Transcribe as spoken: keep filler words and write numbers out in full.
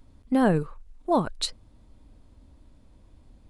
No, what?